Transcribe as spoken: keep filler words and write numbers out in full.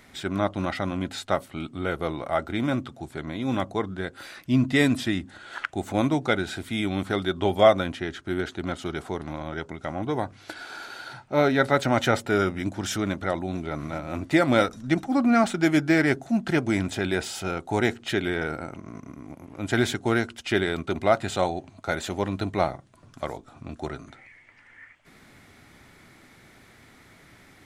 semnat un așa numit staff level agreement cu F M I, un acord de intenții cu fondul, care să fie un fel de dovadă în ceea ce privește mersul reformelor în Republica Moldova. Iar facem această incursiune prea lungă în, în temă. Din punctul dumneavoastră de vedere, cum trebuie înțeles corect cele, înțelese corect cele întâmplate sau care se vor întâmpla, mă rog, în curând?